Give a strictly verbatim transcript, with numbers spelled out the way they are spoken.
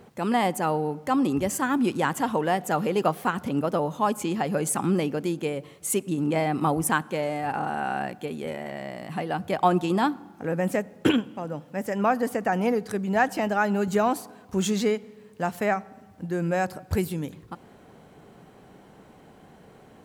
咁咧就今年嘅三月廿七號咧，就喺呢個法庭嗰度開始係去審理嗰啲嘅涉嫌嘅謀殺嘅誒嘅嘢係啦嘅案件啦。Le vingt-sept, pardon, vingt-sept mars de cette année, le tribunal tiendra une audience pour juger l'affaire de meurtre présumé.